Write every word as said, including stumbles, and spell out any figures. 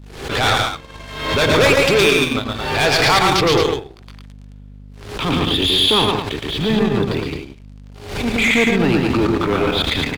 Come. The great dream has come true. Pumice is soft, it's velvety. It should make good grass.